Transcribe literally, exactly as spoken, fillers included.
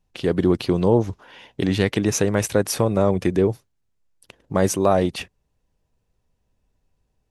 que abriu aqui o novo, ele já é aquele açaí mais tradicional, entendeu? Mais light.